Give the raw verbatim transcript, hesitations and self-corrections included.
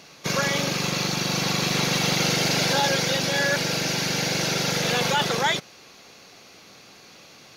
spring. Got it in there. And I've got the right